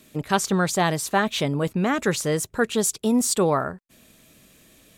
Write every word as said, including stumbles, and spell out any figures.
and customer satisfaction with mattresses purchased in-store.